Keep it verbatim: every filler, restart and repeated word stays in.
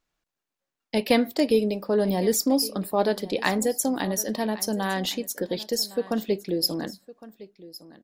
Er kämpfte gegen den Kolonialismus und forderte die Einsetzung eines internationalen Schiedsgerichtes für Konfliktlösungen.